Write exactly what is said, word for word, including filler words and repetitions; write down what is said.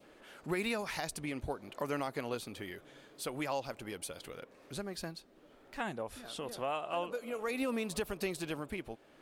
Radio has to be important, or they're not going to listen to you. So we all have to be obsessed with it. Does that make sense? Kind of, yeah, sort yeah. of. I'll, but, you know, radio means different things to different people.